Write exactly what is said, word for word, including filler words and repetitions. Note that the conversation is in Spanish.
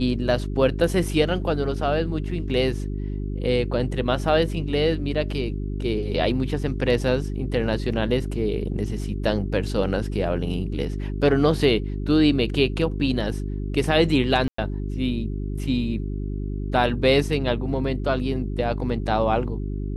y las puertas se cierran cuando no sabes mucho inglés. Eh, cu- entre más sabes inglés, mira que, que hay muchas empresas internacionales que necesitan personas que hablen inglés. Pero no sé, tú dime, ¿qué, qué opinas? ¿Qué sabes de Irlanda? Si, si tal vez en algún momento alguien te ha comentado algo.